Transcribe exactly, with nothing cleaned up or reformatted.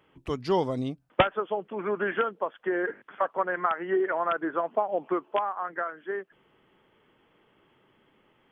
giovani? Ben, ce sont toujours des jeunes parce que une fois qu'on est marié et on a des enfants, on ne peut pas engager